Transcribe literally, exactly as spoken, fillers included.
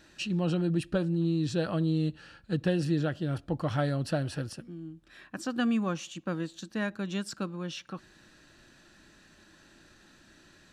I możemy być pewni, że oni, te zwierzaki nas pokochają całym sercem. A co do miłości, powiedz, czy ty jako dziecko byłeś kochany?